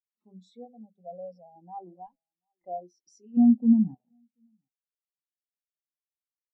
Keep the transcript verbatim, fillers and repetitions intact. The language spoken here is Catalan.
funció de naturalesa anàloga que els sigui encomanada.